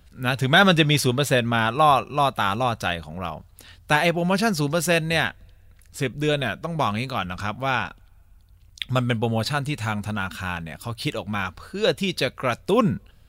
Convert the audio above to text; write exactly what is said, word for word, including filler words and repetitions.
นะถึงแม้มันจะมี ศูนย์เปอร์เซ็นต์ มาล่อล่อตาล่อใจของเราแต่ไอ้โปรโมชั่น ศูนย์เปอร์เซ็นต์ เนี่ยสิบเดือนเนี่ยต้องบอกอย่างนี้ก่อนนะครับว่ามันเป็นโปรโมชั่นที่ทางธนาคารเนี่ยเขาคิดออกมาเพื่อที่จะกระตุ้น